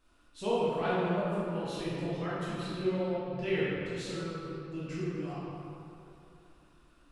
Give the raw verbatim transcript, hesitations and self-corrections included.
So the cry went up from those faithful hearts who still dare to serve the true God.